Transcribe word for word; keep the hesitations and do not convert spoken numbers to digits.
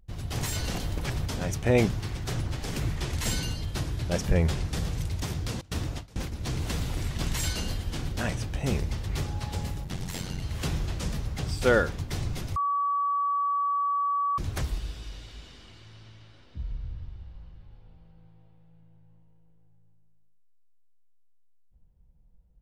Nice ping. Nice ping. Nice ping. Sir.